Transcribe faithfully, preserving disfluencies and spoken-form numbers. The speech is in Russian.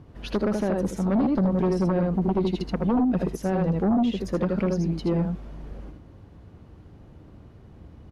Что касается Сомали, то мы призываем увеличить объем официальной помощи в целях развития.